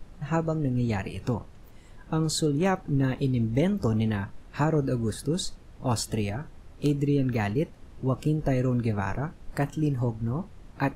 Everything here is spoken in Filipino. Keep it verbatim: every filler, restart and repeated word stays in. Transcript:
habang nangyayari ito. Ang sulyap na inimbento ni na Harold Augustus, Austria, Adrian Galit, Joaquin Tyrone Guevara, Kathleen Hogno, at